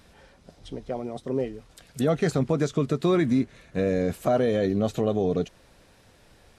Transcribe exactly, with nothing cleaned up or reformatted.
ci mettiamo il nostro meglio. Abbiamo chiesto a un po' di ascoltatori di eh, fare il nostro lavoro.